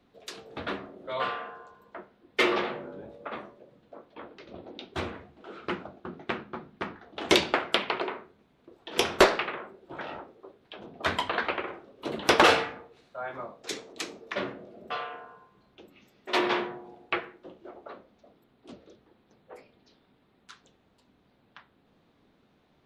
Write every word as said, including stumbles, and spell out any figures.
Go. Time out.